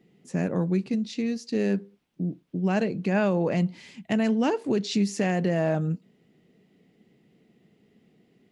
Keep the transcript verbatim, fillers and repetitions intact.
or we can choose to let it go. And, and I love what you said, um,